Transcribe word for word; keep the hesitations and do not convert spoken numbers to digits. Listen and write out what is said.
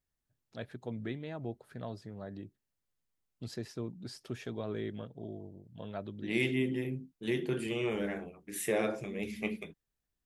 Aí ficou bem meia boca o finalzinho lá de. Não sei se tu, se tu chegou a ler ma- o mangá do Li, Bleach. li, li, li tudinho, era viciado também.